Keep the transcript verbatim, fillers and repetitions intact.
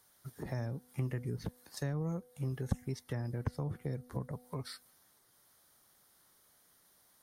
have introduced several industry-standard software protocols.